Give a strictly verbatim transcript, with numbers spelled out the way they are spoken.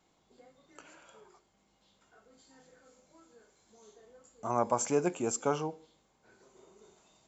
а напоследок я скажу